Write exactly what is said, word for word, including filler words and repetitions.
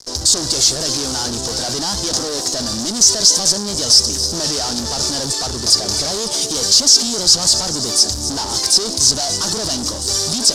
Soutěž Regionální potravina je projektem Ministerstva zemědělství. Mediálním partnerem v Pardubickém kraji je Český rozhlas Pardubice. Na akci zve Agrovenkov. Více